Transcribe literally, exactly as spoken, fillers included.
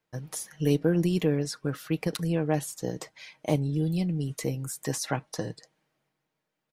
Labor leaders were frequently arrested and union meetings disrupted.